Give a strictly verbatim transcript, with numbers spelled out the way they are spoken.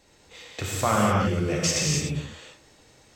to find your next team.